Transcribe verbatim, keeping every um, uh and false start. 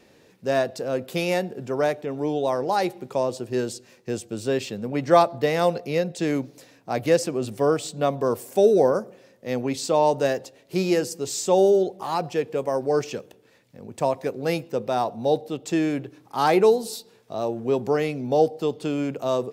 that uh, can direct and rule our life because of His, His position. Then we drop down into, I guess it was verse number four, and we saw that He is the sole object of our worship. And we talked at length about multitude idols uh, will bring multitude of